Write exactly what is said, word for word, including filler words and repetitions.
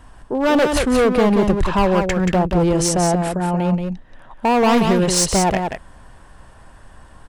Run it through again with the power turned up, Leah said, frowning. All I hear is static.